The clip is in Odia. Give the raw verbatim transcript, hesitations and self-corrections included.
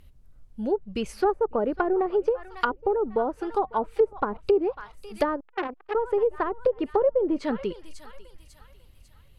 ମୁଁ ବିଶ୍ୱାସ କରିପାରୁନାହିଁ ଯେ ଆପଣ ବସ୍‌ଙ୍କ ଅଫିସ୍ ପାର୍ଟିରେ ଦାଗ ସେହି ସାର୍ଟଟି କିପରି ପିନ୍ଧିଛନ୍ତି।